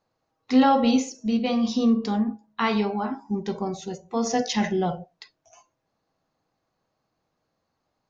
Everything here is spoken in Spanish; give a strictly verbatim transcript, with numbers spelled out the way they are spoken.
Clovis vive en Hinton, Iowa junto con su esposa Charlotte.